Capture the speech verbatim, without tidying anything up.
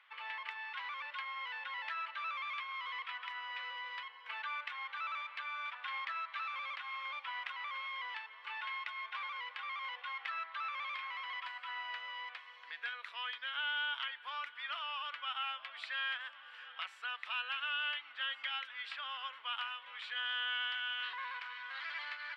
دل خاینه ای پار بیرار به اموشه مثل پلنگ جنگل بیشار به اموشه